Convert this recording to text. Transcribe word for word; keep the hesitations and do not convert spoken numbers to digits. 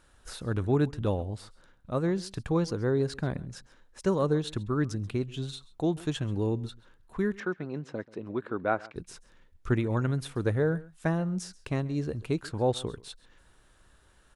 are devoted to dolls, others to toys of various kinds, still others to birds in cages, goldfish in globes, queer chirping insects in wicker baskets, pretty ornaments for the hair, fans, candies, and cakes of all sorts.